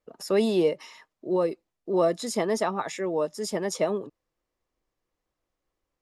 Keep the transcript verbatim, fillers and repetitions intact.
所以我我之前的想法是我之前的前五